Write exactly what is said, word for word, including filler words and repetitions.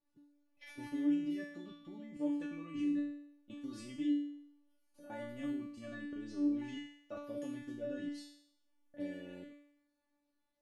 Porque hoje em dia tudo, tudo envolve tecnologia, né? Inclusive, a minha rotina na empresa hoje está totalmente ligada a isso. É,